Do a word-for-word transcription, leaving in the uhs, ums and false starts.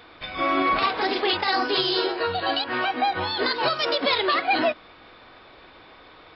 Ecco di quei tautini. Ma come ti permetti?